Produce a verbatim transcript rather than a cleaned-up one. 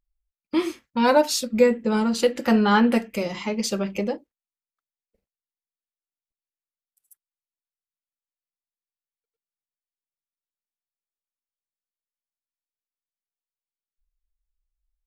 ما اعرفش بجد، ما اعرفش انت كان عندك حاجة شبه كده؟